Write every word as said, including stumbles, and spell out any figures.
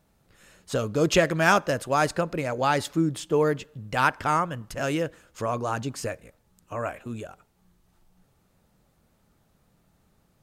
So go check them out. That's Wise Company at wise food storage dot com, and tell you Frog Logic sent you. All right, hoo-yah.